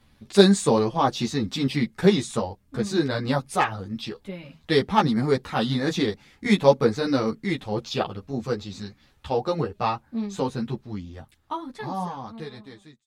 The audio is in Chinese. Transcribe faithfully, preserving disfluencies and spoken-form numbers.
蒸熟的话，其实你进去可以熟，可是呢，嗯、你要炸很久。对对，怕里面会太硬，而且芋头本身的芋头角的部分，其实头跟尾巴熟成度不一样。嗯、哦，这样子、啊。哦，对对对，所以。